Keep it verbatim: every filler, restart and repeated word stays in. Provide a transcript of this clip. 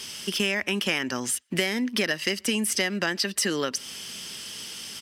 care and candles. Then get a fifteen stem bunch of tulips.